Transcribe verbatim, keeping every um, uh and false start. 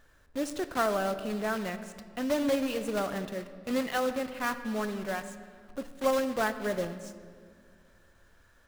Mister Carlyle came down next, and then Lady Isabel entered, in an elegant half-mourning dress, with flowing black ribbons.